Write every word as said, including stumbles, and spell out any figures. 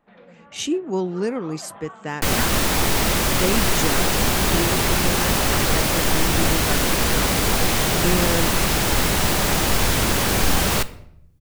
She will literally spit that out. They just